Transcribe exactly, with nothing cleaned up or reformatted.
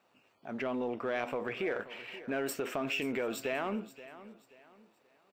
I've drawn a little graph over here. Notice the function goes down,